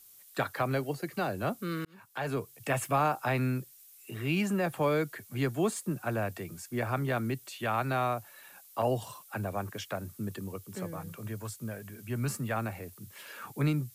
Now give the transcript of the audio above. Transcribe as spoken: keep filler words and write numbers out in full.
da kam der große Knall, ne? Mhm. Also, das war ein Riesenerfolg. Wir wussten allerdings, wir haben ja mit Jana auch an der Wand gestanden mit dem Rücken zur mhm. Wand. Und wir wussten, wir müssen Jana helfen. Und in